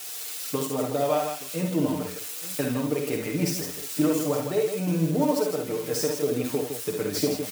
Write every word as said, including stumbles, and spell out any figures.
Los guardaba en tu nombre, el nombre que me diste, y los guardé y ninguno se perdió, excepto el hijo de perdición,